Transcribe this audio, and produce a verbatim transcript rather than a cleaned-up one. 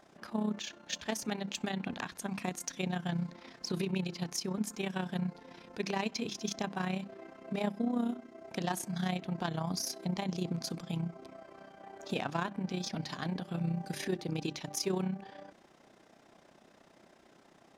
Coach, Stressmanagement- und Achtsamkeitstrainerin sowie Meditationslehrerin begleite ich dich dabei, mehr Ruhe, Gelassenheit und Balance in dein Leben zu bringen. Hier erwarten dich unter anderem geführte Meditationen,